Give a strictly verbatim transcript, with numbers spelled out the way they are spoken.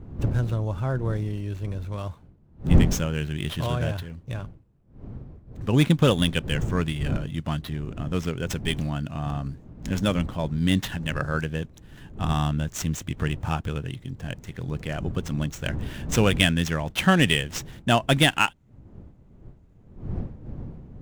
Depends on what hardware you're using as well. You think so? There's issues oh, with yeah. that too. Yeah. But we can put a link up there for the uh, Ubuntu. Uh, those are that's a big one. Um, there's another one called Mint. I've never heard of it. Um, that seems to be pretty popular that you can t take a look at. We'll put some links there. So again, these are alternatives. Now again, I,